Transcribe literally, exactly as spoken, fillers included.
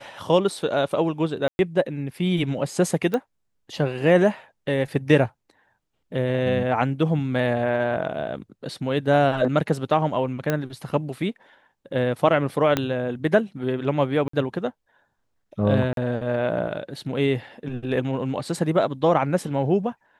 خالص في في اول جزء ده بيبدا ان في مؤسسه كده شغاله آه، في الدرة. مم. آه، عندهم آه، اسمه ايه ده المركز بتاعهم او المكان اللي بيستخبوا فيه. آه، فرع من فروع ال- البدل اللي هم بيبيعوا بدل وكده. اه. آه، اسمه ايه ال- الم- المؤسسه دي بقى بتدور على الناس الموهوبه